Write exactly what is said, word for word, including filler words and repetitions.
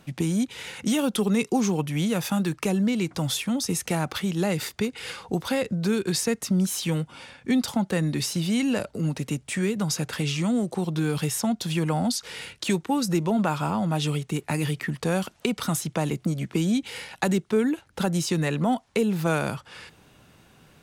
du pays, y est retourné aujourd'hui afin de calmer les tensions. C'est ce qu'a appris l'A F P auprès de cette mission. Une trentaine de civils ont été tués dans cette région au cours de récentes violences qui opposent des Bambara, en majorité agriculteurs et principale ethnie du pays, à des Peuls, traditionnellement éleveurs.